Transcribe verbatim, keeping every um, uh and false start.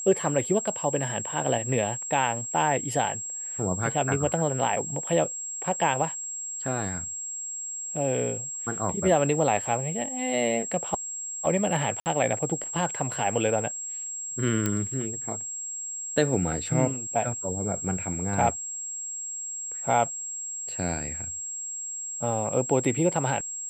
เออทำอะไรคิดว่ากะเพราเป็นอาหารภาคอะไรเหนือกลางใต้อีสานผมว่าภาคพยายามกลางนึกมาตั้งหลายพยายามภาคกลางปะใช่ครับเออมันออกแบบพี่พยายามมานึกมาหลายครั้งเอ๊ะกะเพราเอานี่มันอาหารภาคอะไรนะเพราะทุกภาคทำขายหมดเลยตอนเนี้ยอืมครับแต่ผมอ่ะชอบอืมแต่ก็เพราะว่าแบบมันทำง่ายครับครับใช่ครับเออเออปกติพี่ก็ทำอาหาร